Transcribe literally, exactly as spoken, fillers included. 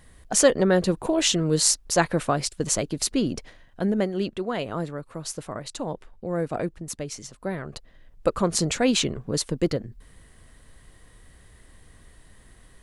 A certain amount of caution was sacrificed for the sake of speed, and the men leaped away either across the forest top or over open spaces of ground, but concentration was forbidden.